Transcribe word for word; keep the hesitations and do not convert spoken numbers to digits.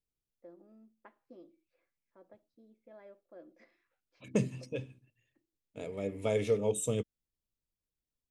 Então, paciência. Só daqui, sei lá eu quando. É, vai, vai jogar o sonho